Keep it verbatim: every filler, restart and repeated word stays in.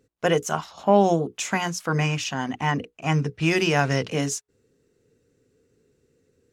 but it's a whole transformation. And, and the beauty of it is